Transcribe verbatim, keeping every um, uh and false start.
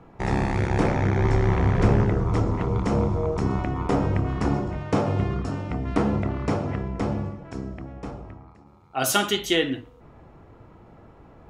À Saint-Étienne.